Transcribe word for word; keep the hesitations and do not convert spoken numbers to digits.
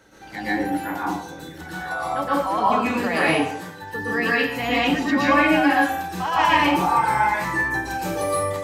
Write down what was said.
And then in the house. Oh, you great. Great. Thanks for joining us. Bye. Bye.